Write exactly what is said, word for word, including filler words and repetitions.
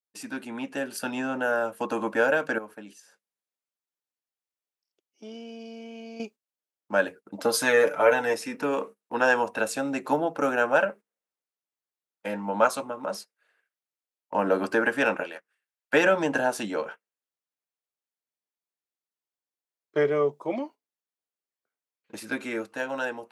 Necesito que imite el sonido de una fotocopiadora, pero feliz. Y... Vale, entonces ahora necesito una demostración de cómo programar en Momazos más más, o en lo que usted prefiera en realidad, pero mientras hace yoga. ¿Pero cómo? Necesito que usted haga una demostración